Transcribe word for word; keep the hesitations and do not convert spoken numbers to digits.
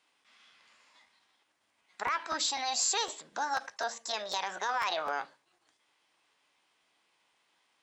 Пропущенные шесть было кто с кем я разговариваю.